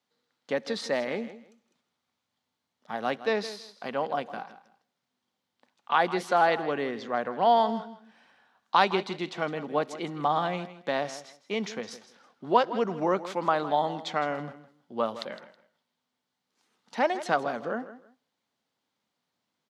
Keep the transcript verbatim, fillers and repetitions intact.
get to say, I like this, I don't like that. I decide what is right or wrong. I get to determine what's in my best interest. What would work for my long-term welfare? Tenants, however,